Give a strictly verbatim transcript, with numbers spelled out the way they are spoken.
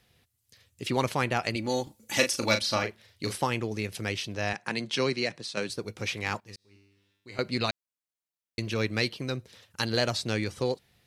If you want to find out any more, head to the website. You'll find all the information there, and enjoy the episodes that we're pushing out this week. We hope you like, enjoyed making them, and let us know your thoughts.